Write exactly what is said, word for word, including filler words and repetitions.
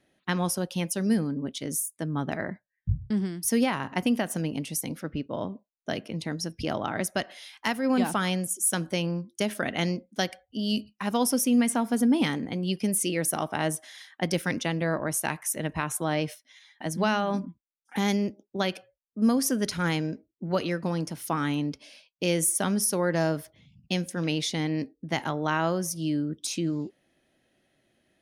I'm also a Cancer moon, which is the mother. Mm-hmm. So yeah, I think that's something interesting for people, like in terms of P L Rs, but everyone yeah. finds something different. And like, you, I've also seen myself as a man, and you can see yourself as a different gender or sex in a past life as well. Mm. And like most of the time, what you're going to find is some sort of information that allows you to